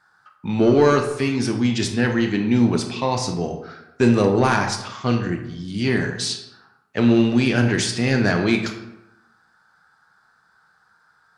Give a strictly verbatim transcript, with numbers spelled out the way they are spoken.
More things that we just never even knew was possible than the last hundred years. And when we understand that, we